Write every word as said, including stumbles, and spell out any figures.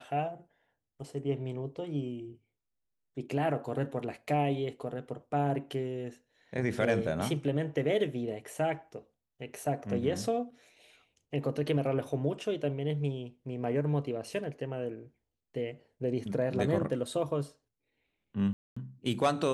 trabajar, no sé, diez minutos y, y claro, correr por las calles, correr por parques, Es diferente, eh, y ¿no? simplemente ver vida, exacto, exacto. Y Ujú. eso encontré que me relajó mucho y también es mi, mi mayor motivación, el tema del, de, de distraer la De mente, correr. los ojos. ¿Y cuánto